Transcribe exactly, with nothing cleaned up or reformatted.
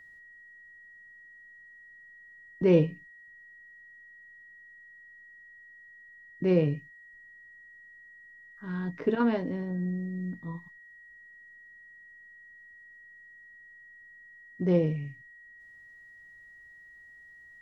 네, 네. 아, 그러면은, 어, 네.